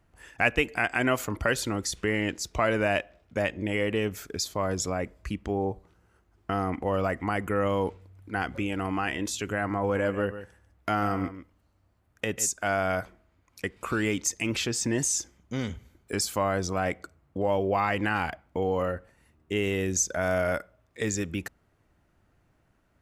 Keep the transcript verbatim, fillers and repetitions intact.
I think I, I know from personal experience, part of that that narrative as far as like people um, or like my girl not being on my Instagram or whatever, um, it's uh, it creates anxiousness mm. as far as like, well, why not? Or is uh, is it because